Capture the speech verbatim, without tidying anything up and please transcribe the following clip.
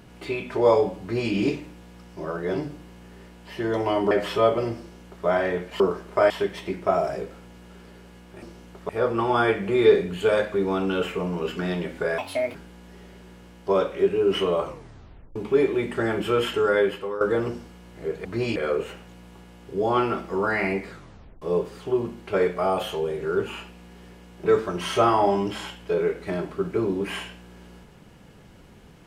T twelve B, Oregon, serial number five seven five six five. I have no idea exactly when this one was manufactured, but it is a completely transistorized organ. B has one rank of flute type oscillators, different sounds that it can produce.